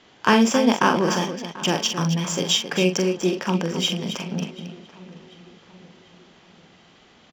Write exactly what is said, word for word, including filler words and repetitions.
I understand that artworks are judged on message, creativity, composition, and technique.